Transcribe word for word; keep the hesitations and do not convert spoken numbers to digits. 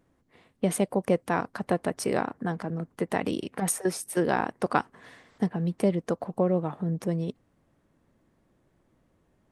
痩せこけた方たちがなんか乗ってたり、ガス室がとか、なんか見てると心が本当に、